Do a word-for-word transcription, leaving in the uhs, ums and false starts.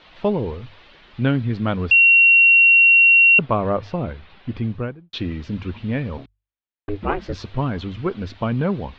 Follower, knowing his man was at the bar outside, eating bread and cheese and drinking ale. This surprise was witnessed by no one.